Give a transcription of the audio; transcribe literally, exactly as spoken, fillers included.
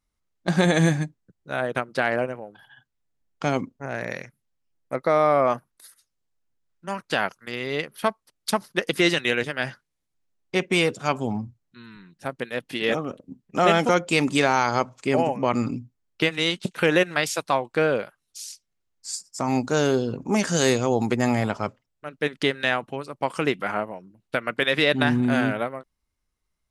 ได้ทำใจแล้วเนี่ยผมครับใช่แล้วก็นอกจากนี้ชอบชอบ เอฟ พี เอส อสอย่างเดียวเลยใช่ไหมเอพีเอสครับผมอืมถ้าเป็น เอฟ พี เอส นอกนอกนั้นเล่นพวกก็เกมกีฬาครับเกมโอ้ฟุตบอลเกมนี้เคยเล่นไหมสตอ l เกอร์ ซองเกอร์ไม่เคยครับผมเป็นยังไงล่ะครับมันเป็นเกมแนว post apocalypse อะครับผมแต่มันเป็น เอฟ พี เอส นะอืมเออแล้วมัน